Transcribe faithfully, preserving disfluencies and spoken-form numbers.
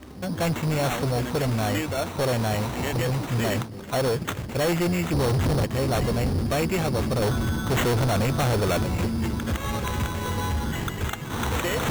रांखान्थिनि आश्रमाव फोरोंनाय फरायनाय दिन्थिफुंनाय आरो रायजोनि जिउआव सोलायथाय लाबोनाय बायदि हाबाफोराव गोसो होनानै बाहागो लादों।